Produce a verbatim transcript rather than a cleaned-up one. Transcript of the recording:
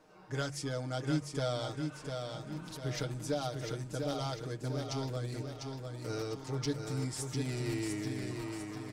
Grazie a una ditta, ditta specializzata, la ditta Balacco, e due giovani, giovani eh, progettisti